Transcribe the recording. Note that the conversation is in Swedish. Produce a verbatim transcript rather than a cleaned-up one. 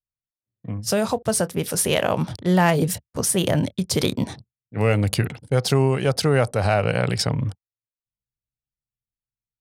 Mm. Så jag hoppas att vi får se dem live på scen i Turin. Det var ändå kul. Jag tror, jag tror ju att det här är liksom